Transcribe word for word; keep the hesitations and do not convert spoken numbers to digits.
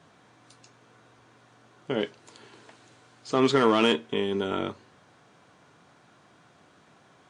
Alright, so I'm just going to run it and uh,